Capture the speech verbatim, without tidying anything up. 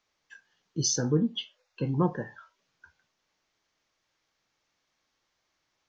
Et symbolique qu'alimentaire.